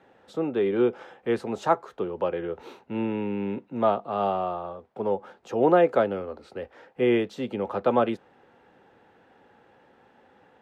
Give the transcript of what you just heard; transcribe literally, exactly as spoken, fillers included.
住んでいる、えー、その社区と呼ばれるうーん、まあ、あこの町内会のようなですね、えー、地域の塊